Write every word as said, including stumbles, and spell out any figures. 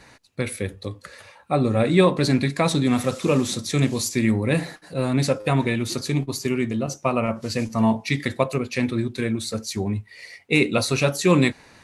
Perfetto. Allora, io presento il caso di una frattura lussazione posteriore. Eh, noi sappiamo che le lussazioni posteriori della spalla rappresentano circa il quattro per cento di tutte le lussazioni e l'associazione